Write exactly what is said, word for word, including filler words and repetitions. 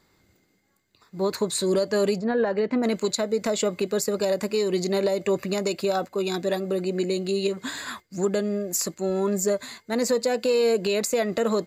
बहुत खूबसूरत ओरिजिनल लग रहे थे। मैंने पूछा भी था शॉपकीपर से, वो कह रहा था कि ओरिजिनल है। टोपियाँ देखिए आपको यहाँ पे रंग बिरंगी मिलेंगी। ये वुडन स्पून्स, मैंने सोचा कि गेट से एंटर होते